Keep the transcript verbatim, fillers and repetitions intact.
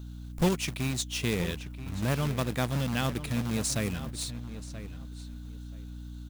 Portuguese cheered, led on by the governor now became the assailants.